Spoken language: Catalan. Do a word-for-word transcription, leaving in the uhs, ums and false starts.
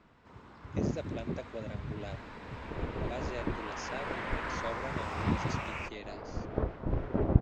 És de planta quadrangular, base apilessada i que s'obren algunes espitlleres.